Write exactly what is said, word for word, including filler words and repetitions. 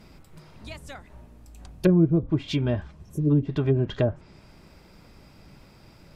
Czemu już odpuścimy? Zbudujcie tu wieżyczkę.